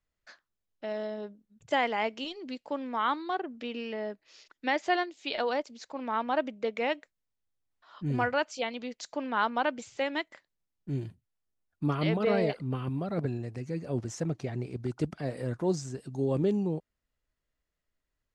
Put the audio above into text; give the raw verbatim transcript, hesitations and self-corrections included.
آه، بتاع العجين بيكون معمر بال مثلا في اوقات بتكون معمرة بالدجاج، امم. ومرات يعني بتكون معمرة بالسمك. امم. آه، معمرة ب... يع- معمرة بالدجاج او بالسمك، يعني بتبقى الرز جوه منه